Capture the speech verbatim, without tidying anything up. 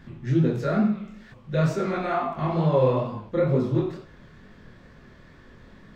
județean. De asemenea, am prevăzut